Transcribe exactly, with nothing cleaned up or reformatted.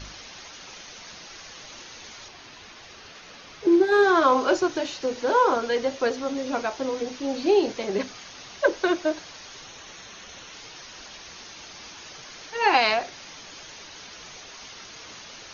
Não, eu só tô estudando e depois vou me jogar pelo LinkedIn, entendeu? É,